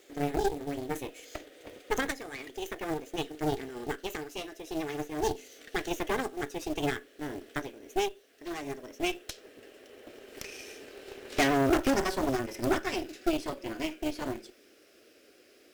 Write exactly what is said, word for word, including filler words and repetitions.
のように思います。まあ、この箇所はやはりキリスト教のですね、本当にあの、まあ、イエス様の教えの中心でもありますように、まあ、キリスト教の、まあ、中心的な部分だということですね。とても大事なところですね。で、あの、まあ、今日の箇所もなんですけど、マタイ福音書っていうのはね、福音書の一